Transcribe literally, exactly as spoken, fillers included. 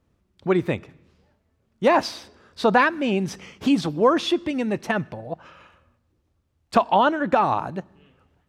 What do you think? Yes. So that means he's worshiping in the temple to honor God